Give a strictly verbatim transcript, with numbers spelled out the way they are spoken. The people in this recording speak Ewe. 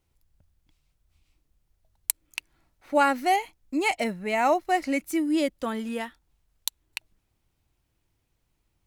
Ƒoave nye eʋeawo ƒe ɣleti wuietɔ̃lia.